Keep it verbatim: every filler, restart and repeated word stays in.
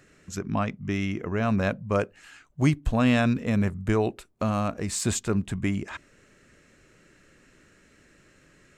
It might be around that, but we plan and have built uh, a system to be